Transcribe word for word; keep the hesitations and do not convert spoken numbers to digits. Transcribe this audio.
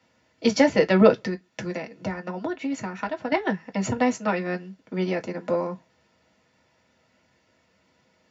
it's just that the road to to that their normal dreams are harder for them ah and sometimes not even really attainable